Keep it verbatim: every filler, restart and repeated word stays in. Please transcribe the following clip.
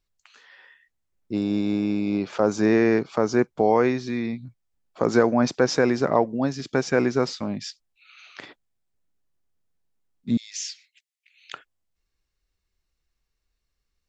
e fazer, fazer pós e fazer alguma especializa, algumas especializações. Isso.